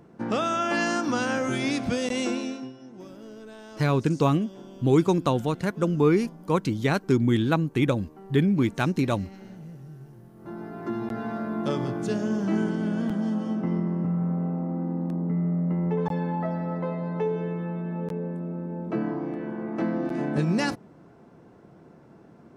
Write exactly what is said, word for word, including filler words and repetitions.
Theo tính toán, mỗi con tàu vỏ thép đóng mới có trị giá từ mười lăm tỷ đồng đến mười tám tỷ đồng.